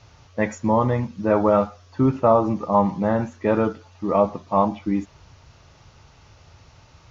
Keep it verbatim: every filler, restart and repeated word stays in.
Next morning there were two thousand armed men scattered throughout the palm trees.